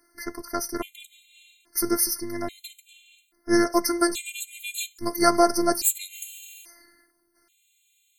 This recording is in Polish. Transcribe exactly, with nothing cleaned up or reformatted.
się podcasty. Przede wszystkim nie na... Yy, o czym będzie? No ja bardzo naciskam.